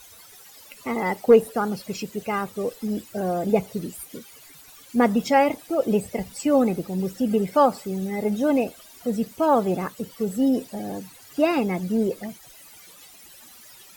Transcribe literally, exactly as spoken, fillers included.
Eh, questo hanno specificato i, eh, gli attivisti. Ma di certo l'estrazione di combustibili fossili in una regione così povera e così eh, piena di eh,